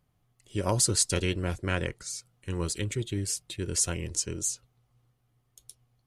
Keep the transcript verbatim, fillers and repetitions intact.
He also studied mathematics and was introduced to the sciences.